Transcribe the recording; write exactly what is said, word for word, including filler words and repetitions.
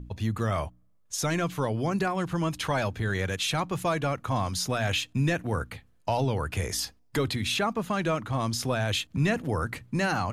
help you grow. Sign up for a one dollar per month trial period at shopify.com slash network, all lowercase. Go to shopify.com slash network now